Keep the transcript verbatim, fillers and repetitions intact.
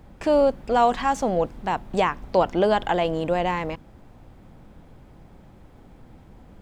คือเราถ้าสมมติแบบอยากตรวจเลือดอะไรอย่างนี้ด้วยได้ไหม